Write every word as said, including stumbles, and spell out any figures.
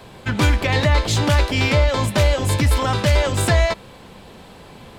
Bülkelek, szmaki, eus, deus, kisla, deus.